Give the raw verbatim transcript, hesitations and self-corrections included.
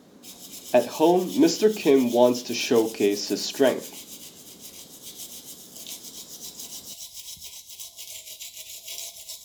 At home, Mister Kim wants to showcase his strength.